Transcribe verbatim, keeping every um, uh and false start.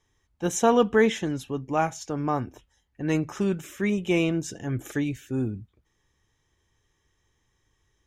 The celebrations would last a month and include free games and free food.